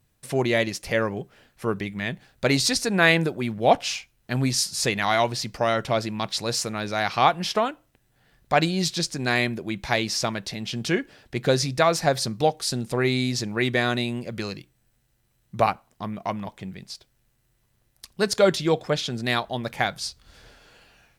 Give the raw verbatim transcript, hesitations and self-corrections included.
forty-eight is terrible for a big man, but he's just a name that we watch and we see. Now, I obviously prioritize him much less than Isaiah Hartenstein, but he is just a name that we pay some attention to because he does have some blocks and threes and rebounding ability. But I'm I'm not convinced. Let's go to your questions now on the Cavs.